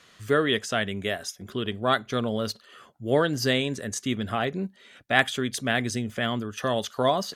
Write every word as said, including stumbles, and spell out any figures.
very exciting guests, including rock journalist Warren Zanes and Steven Hyden, Backstreet Magazine founder Charles Cross,